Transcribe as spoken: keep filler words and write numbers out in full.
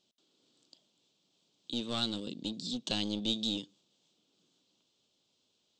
Иваново, беги, Таня, беги.